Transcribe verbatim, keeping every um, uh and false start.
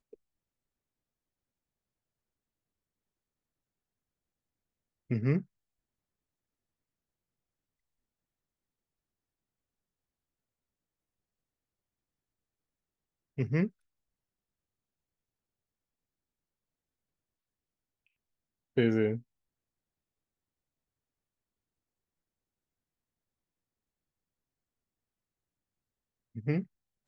Ujú. Ujú. Sí, sí. Ujú.